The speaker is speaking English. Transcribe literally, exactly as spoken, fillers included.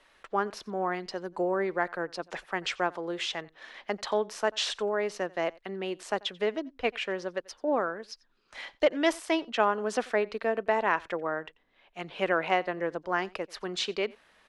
once more into the gory records of the French Revolution and told such stories of it and made such vivid pictures of its horrors that Miss Saint John was afraid to go to bed afterward and hid her head under the blankets when she did